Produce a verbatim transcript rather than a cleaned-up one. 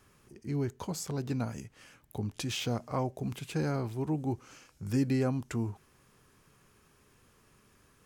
iwe kosa la jinai kumtisha au kumchochea vurugu dhidi ya mtu